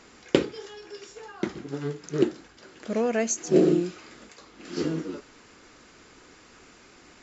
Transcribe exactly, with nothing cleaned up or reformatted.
про растений.